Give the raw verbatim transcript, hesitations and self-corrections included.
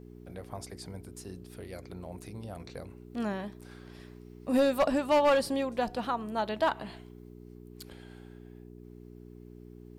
Men det fanns liksom inte tid för egentligen någonting egentligen. Nej. Och hur, hur, vad var det som gjorde att du hamnade där?